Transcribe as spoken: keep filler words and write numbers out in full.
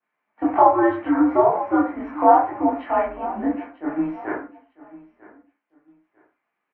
to publish the results of his classical Chinese literature research.